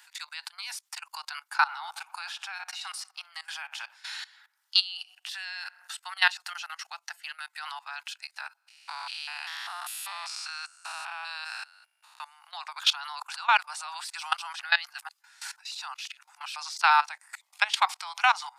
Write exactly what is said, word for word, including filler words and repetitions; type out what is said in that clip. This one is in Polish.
w YouTubie, to nie jest tylko ten kanał, tylko jeszcze tysiąc innych rzeczy. I czy wspomniałaś o tym, że na przykład te filmy pionowe, czyli te z młodego chrzanu Eduarda, za świeżą myślą, wciąż, czyli może została tak, weszła w to od razu,